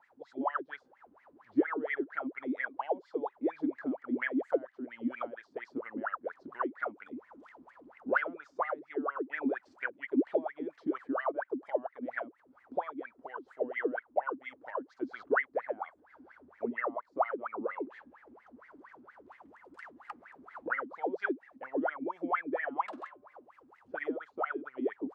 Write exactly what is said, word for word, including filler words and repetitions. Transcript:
world's largest generator company and also engine company manufactured in the United States of America. It's a great company. Right on the side here are inlets that you can plug into if you're out at the park, and they have plug-in ports for your R V parks. This is great to have when you're outside on the road. We're going to close it, and we're going to move one down to the other side of the vehicle.